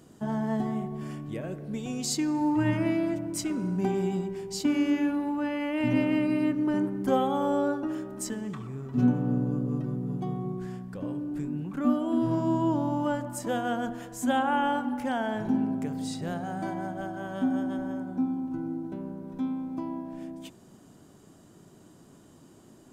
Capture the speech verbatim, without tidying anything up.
อยากมีชีวิตที่มีชีวิตเหมือนตอนเธออยู่ก็เพิ่งรู้ว่าเธอสำคัญกับฉัน